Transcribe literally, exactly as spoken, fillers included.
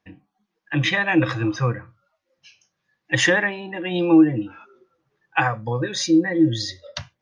أمشي أنا نخدم ثورة أشاري نغي مولاني أعبوضي وسيمالي وزي